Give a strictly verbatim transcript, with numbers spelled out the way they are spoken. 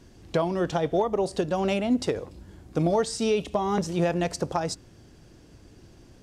donor-type orbitals to donate into. The more C H bonds that you have next to pi